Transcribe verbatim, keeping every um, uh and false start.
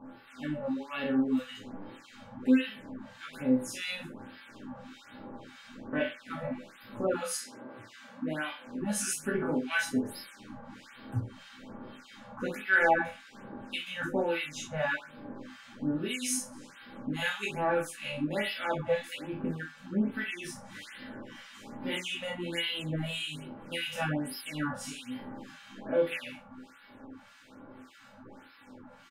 and the lighter wood. Good. Okay, save. Right, okay, close. Now, this is pretty cool. Watch this. Click and drag into your foliage tab. Release. Now we have a mesh object that we can reproduce many, many, many, many, many times in our scene. Okay.